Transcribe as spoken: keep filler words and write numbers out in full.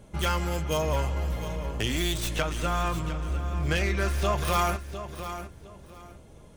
گمو با هیچ کسم میل سخن